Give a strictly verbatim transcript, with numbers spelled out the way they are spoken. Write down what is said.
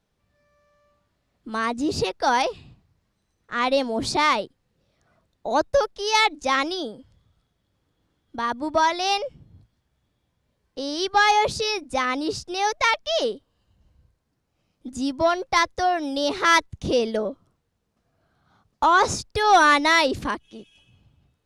মাঝি সে কয়, আরে মশাই, অত কি আর জানি। বাবু বলেন, এই বয়সে জানিস নেও তাকে, জীবনটা তোর নেহাত খেলো, অষ্ট আনাই ফাঁকি।